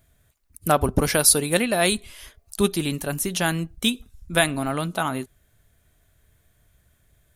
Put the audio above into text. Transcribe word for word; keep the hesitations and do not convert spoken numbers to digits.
Dopo il processo di Galilei, tutti gli intransigenti vengono allontanati